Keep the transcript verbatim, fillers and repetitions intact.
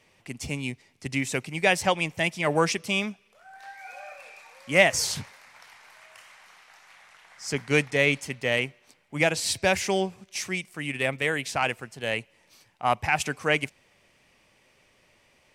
continue to do so. Can you guys help me in thanking our worship team? Yes. It's a good day today. We got a special treat for you today. I'm very excited for today. Uh, Pastor Craig, if